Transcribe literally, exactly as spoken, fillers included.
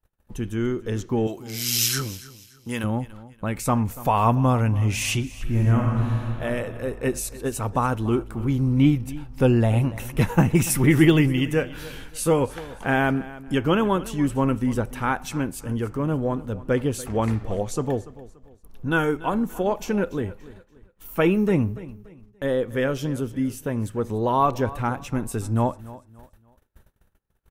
to do is go, you know, like some farmer and his sheep, you know. Uh, it's it's a bad look. We need the length, guys. We really need it. So um, you're going to want to use one of these attachments, and you're going to want the biggest one possible. Now, unfortunately, finding uh, versions of these things with large attachments is not